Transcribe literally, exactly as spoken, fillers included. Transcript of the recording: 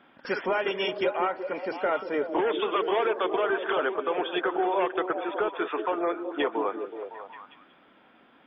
Слали некий акт конфискации. Просто забрали, отобрали, искали, потому что никакого акта конфискации составлено не было.